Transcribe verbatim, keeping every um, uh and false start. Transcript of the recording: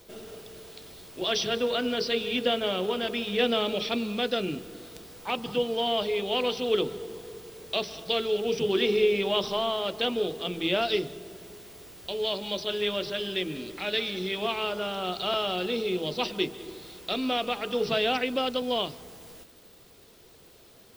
وأشهد أن سيدنا ونبينا محمدًا عبد الله ورسوله أفضل رسله وخاتم أنبيائه. اللهم صل وسلم عليه وعلى آله وصحبه. أما بعد، فيا عباد الله،